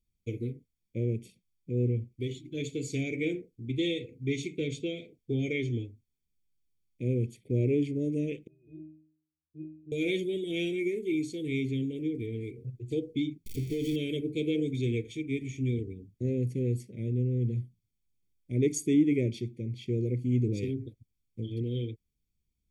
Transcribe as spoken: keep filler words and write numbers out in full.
vardı. Evet. Doğru. Beşiktaş'ta Sergen. Bir de Beşiktaş'ta Quaresma. Evet. Quaresma da Quaresma'nın ayağına gelince insan heyecanlanıyor yani. Top bir futbolcunun ayağına bu kadar mı güzel yakışır diye düşünüyorum yani. Evet evet. Aynen öyle. Alex de iyiydi gerçekten. Şey olarak iyiydi bayağı. Kesinlikle. Aynen öyle.